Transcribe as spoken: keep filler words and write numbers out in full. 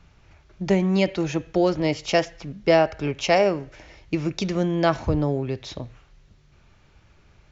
Да нет, уже поздно, я сейчас тебя отключаю и выкидываю нахуй на улицу.